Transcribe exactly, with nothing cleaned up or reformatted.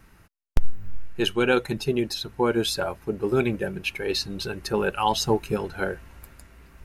His widow continued to support herself with ballooning demonstrations until it also killed her.